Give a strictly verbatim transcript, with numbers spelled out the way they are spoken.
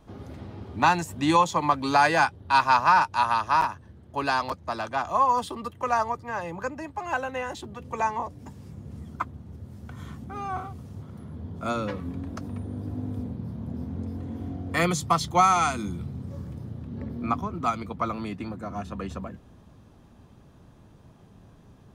Nans-Dioso Maglaya. Ahaha, ahaha. Kulangot talaga. Oo, Sundot Kulangot nga eh. Maganda yung pangalan na yan, Sundot Kulangot. uh. Ems Pascual. Nako, ang dami ko palang meeting magkakasabay-sabay.